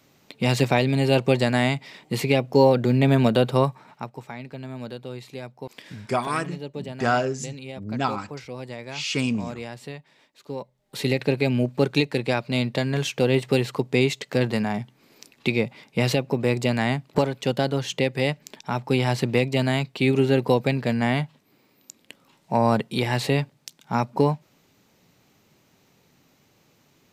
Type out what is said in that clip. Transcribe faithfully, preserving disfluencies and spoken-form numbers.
यहाँ से file manager पर जाना है, जैसे कि आपको ढूंढने में मदद हो, आपको फाइंड करने में मदद हो, इसलिए आपको फाइल मैनेजर पर जाना है। देन ये आपका टॉप पर शो हो जाएगा और यहाँ से इसको सिलेक्ट करके मूव पर क्लिक करके आपने इंटरनल स्टोरेज पर इसको पेस्ट कर देना है। ठीक है, यहाँ से आपको बैक जाना है। पर चौथा दो स्टेप है, आपको यहाँ से बैक जाना है, की ब्राउज़र को ओपन करना है और यहाँ से आपको